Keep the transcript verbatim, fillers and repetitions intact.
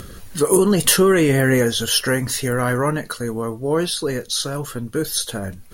The only Tory areas of strength here ironically were Worsley itself and Boothstown.